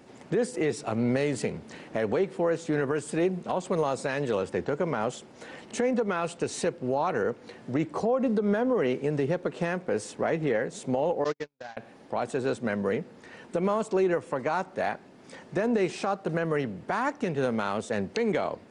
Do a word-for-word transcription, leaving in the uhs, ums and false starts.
This is amazing. At Wake Forest University, also in Los Angeles, they took a mouse, trained the mouse to sip water, recorded the memory in the hippocampus right here, small organ that processes memory. The mouse later forgot that. Then they shot the memory back into the mouse and bingo,